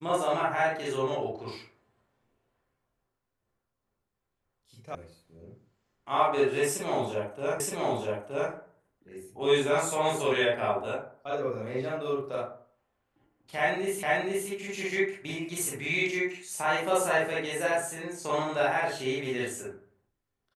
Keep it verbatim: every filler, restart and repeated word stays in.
ama herkes onu okur. Kitap istiyorum. Abi resim olacaktı. Resim olacaktı. Resim. O yüzden son soruya kaldı. Hadi bakalım, heyecan dorukta. Kendisi, kendisi küçücük, bilgisi büyücük, sayfa sayfa gezersin, sonunda her şeyi bilirsin.